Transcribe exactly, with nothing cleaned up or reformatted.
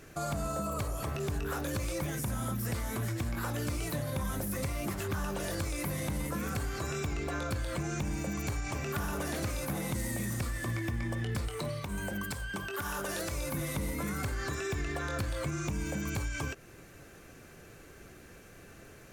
I believe in something, I believe in one thing, I believe in you, I believe in you, I believe in you.